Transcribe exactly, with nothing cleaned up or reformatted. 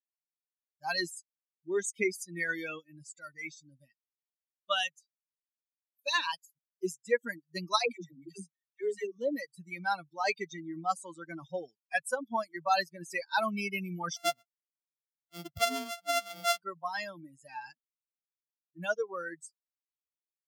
That is worst case scenario in a starvation event. But fat is different than glycogen because there's a limit to the amount of glycogen your muscles are going to hold. At some point, your body's going to say, I don't need any more sugar. And depending on where the microbiome is at, in other words,